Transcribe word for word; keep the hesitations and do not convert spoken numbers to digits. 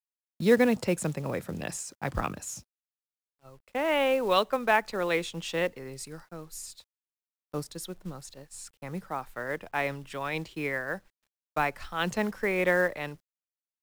You're going to take something away from this. I promise. Okay. Welcome back to Relationshit. It is your host, hostess with the mostest, Cami Crawford. I am joined here by content creator and